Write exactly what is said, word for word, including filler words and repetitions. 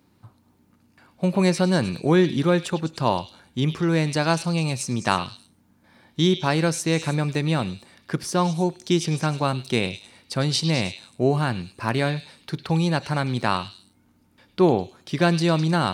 홍콩에서는 올 일월 초부터 인플루엔자가 성행했습니다. 이 바이러스에 감염되면 급성호흡기 증상과 함께 전신에 오한, 발열, 두통이 나타납니다. 또 기관지염이나